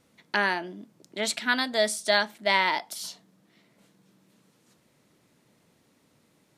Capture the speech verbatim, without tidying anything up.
Um, just kind of the stuff that